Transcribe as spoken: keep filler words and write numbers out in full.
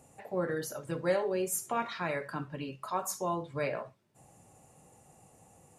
Headquarters of the railway's spot hire company Cotswold Rail.